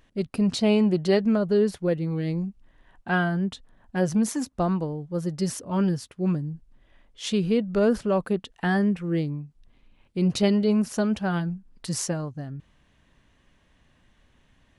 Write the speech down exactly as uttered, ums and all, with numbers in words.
It contained the dead mother's wedding ring, and, as Missus Bumble was a dishonest woman, she hid both locket and ring, intending sometime to sell them.